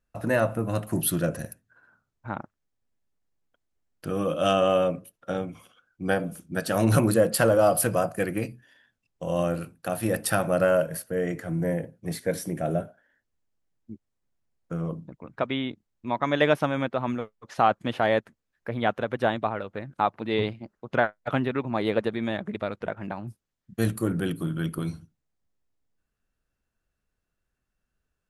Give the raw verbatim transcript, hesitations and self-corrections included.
अपने आप में बहुत खूबसूरत है। हाँ। तो अ, अ, मैं मैं चाहूंगा, मुझे अच्छा लगा आपसे बात करके। और काफी अच्छा हमारा इस पे एक हमने निष्कर्ष निकाला। तो बिल्कुल, कभी मौका मिलेगा समय में तो हम लोग साथ में शायद कहीं यात्रा पे जाएं पहाड़ों पे। आप मुझे उत्तराखंड जरूर घुमाइएगा जब भी मैं अगली बार उत्तराखंड आऊँ। बिल्कुल बिल्कुल बिल्कुल।